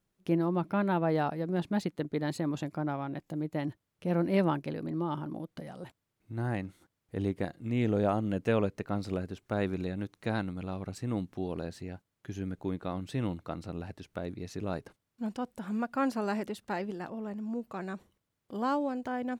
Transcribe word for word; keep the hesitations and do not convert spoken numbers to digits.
oma kanava ja, ja myös mä sitten pidän semmoisen kanavan, että miten kerron evankeliumin maahanmuuttajalle. Näin. Eli Niilo ja Anne, te olette kansanlähetyspäiville ja nyt käännymme, Laura, sinun puoleesi ja kysymme, kuinka on sinun kansanlähetyspäiviesi laita. No tottahan mä kansanlähetyspäivillä olen mukana lauantaina